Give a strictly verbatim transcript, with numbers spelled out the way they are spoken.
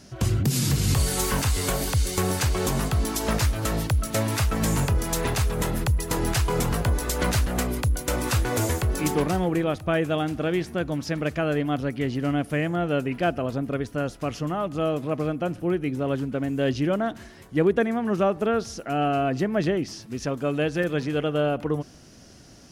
Tornem a obrir l'espai de l'entrevista, com sempre cada dimarts aquí a Girona F M, dedicat a les entrevistes personals als representants polítics de l'Ajuntament de Girona. I avui tenim amb nosaltres a Gemma Geis, vicealcaldessa i regidora de promoció.